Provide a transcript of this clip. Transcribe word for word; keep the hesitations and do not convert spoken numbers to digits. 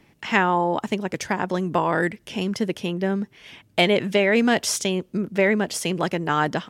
how I think like a traveling bard came to the kingdom, and it very much seemed very much seemed like a nod to